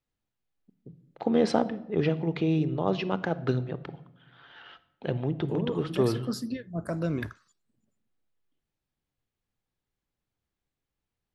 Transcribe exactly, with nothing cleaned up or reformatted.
Comer, sabe? Eu já coloquei noz de macadâmia, pô. É muito, muito Pô, onde é que você gostoso. conseguiu macadâmia?